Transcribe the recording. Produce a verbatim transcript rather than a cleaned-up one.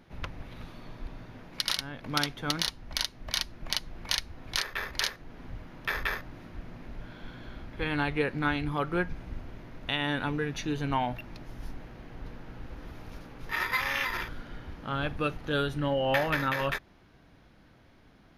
Alright, my turn. Okay, and I get nine hundred, and I'm gonna choose an all. Alright, but there was no all, and I lost.